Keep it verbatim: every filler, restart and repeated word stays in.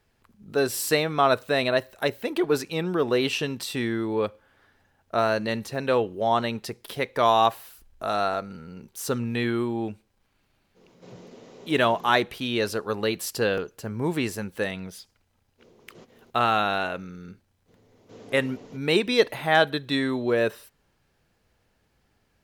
the same amount of thing, and I th- I think it was in relation to uh, Nintendo wanting to kick off um, some new, you know, I P as it relates to, to movies and things. Um, and maybe it had to do with